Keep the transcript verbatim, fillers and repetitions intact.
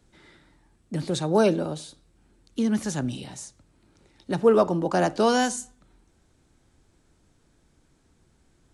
de nuestros abuelos y de nuestras amigas. Las vuelvo a convocar a todas